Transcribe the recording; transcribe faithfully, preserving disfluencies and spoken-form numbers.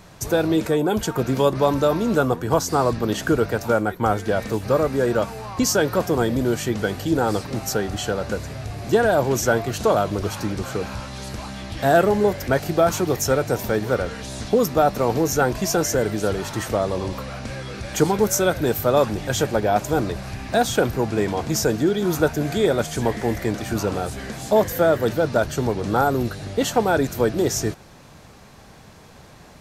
Termékei nem csak a divatban, de a mindennapi használatban is köröket vernek más gyártók darabjaira, hiszen katonai minőségben kínálnak utcai viseletet. Gyere el hozzánk és találd meg a stílusod! Elromlott, meghibásodott szeretett fegyvered? Hozd bátran hozzánk, hiszen szervizelést is vállalunk. Csomagot szeretnél feladni, esetleg átvenni? Ez sem probléma, hiszen győri üzletünk gé el es csomagpontként is üzemel. Add fel vagy vedd át csomagod nálunk, és ha már itt vagy, nézz szét!